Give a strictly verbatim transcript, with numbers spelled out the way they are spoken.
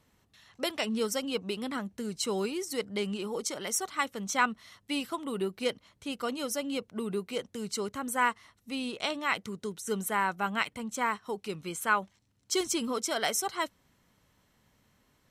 Bên cạnh nhiều doanh nghiệp bị ngân hàng từ chối duyệt đề nghị hỗ trợ lãi suất hai phần trăm vì không đủ điều kiện, thì có nhiều doanh nghiệp đủ điều kiện từ chối tham gia vì e ngại thủ tục rườm rà và ngại thanh tra hậu kiểm về sau. Chương trình hỗ trợ lãi suất hai